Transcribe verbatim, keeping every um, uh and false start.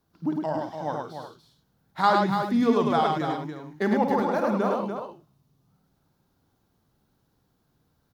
with our hearts, how you feel about him, and more importantly, let him know.